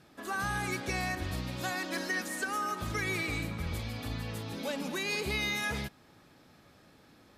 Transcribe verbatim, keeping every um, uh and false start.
Fly again, learn to live so free. When we hear